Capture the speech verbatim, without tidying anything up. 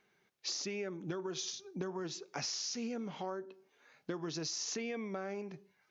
Same, there was, there was a same heart. There was a same mind.